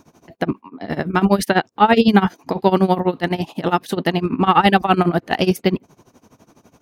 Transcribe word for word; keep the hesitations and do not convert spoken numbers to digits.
Että mä muistan aina koko nuoruuteni ja lapsuuteni, mä oon aina vannonut, että ei sitten